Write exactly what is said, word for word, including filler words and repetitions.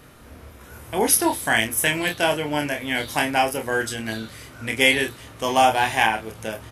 And we're still friends. Same with the other one that, you know, claimed I was a virgin and negated the love I had with the